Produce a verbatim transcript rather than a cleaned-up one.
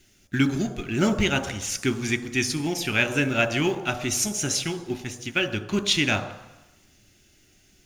Le groupe L'Impératrice, que vous écoutez souvent sur R Z N Radio, a fait sensation au festival de Coachella.